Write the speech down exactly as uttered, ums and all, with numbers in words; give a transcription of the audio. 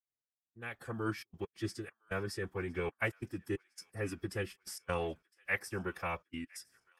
not commercial, but just an economic standpoint, and go, I think that this has a potential to sell X number of copies